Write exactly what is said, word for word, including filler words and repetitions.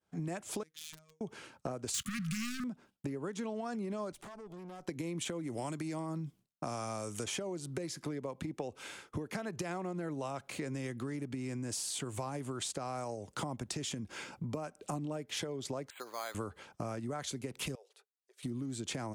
Netflix show, uh, the Squid Game, the original one, you know, it's probably not the game show you want to be on. Uh, the show is basically about people who are kind of down on their luck and they agree to be in this Survivor style competition. But unlike shows like Survivor, uh, you actually get killed if you lose a challenge.